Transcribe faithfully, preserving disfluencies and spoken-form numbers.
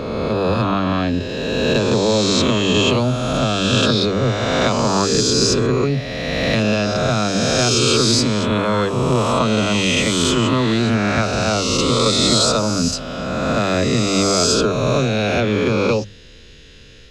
uh, the world is going digital uh, in terms of capital markets specifically, and that uh, asset servicing as we know it will fundamentally change. There's no reason to have to have T plus two settlements uh, in the U S or having been built